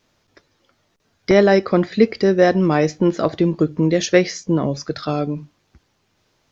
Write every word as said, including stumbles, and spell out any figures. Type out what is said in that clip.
Derlei Konflikte werden meistens auf dem Rücken der Schwächsten ausgetragen.